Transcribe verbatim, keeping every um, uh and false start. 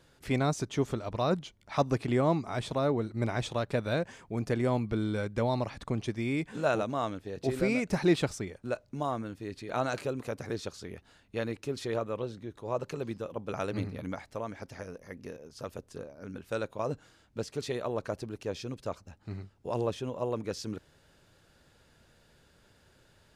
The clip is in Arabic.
في ناس تشوف الأبراج حظك اليوم عشرة من عشرة كذا، وانت اليوم بالدوام راح تكون كذي. لا لا ما أعمل فيها شيء. وفي تحليل شخصية. لا ما أعمل فيها شيء، أنا أكلمك عن تحليل شخصية. يعني كل شيء هذا رزقك وهذا كله بيد رب العالمين. م- يعني مع احترامي حتى حق سالفة علم الفلك وهذا، بس كل شيء الله كاتب لك يا شنو بتاخذه. م- والله شنو الله مقسم لك.